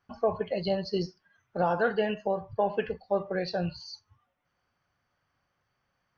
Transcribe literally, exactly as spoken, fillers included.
non-profit agencies rather than for-profit corporations.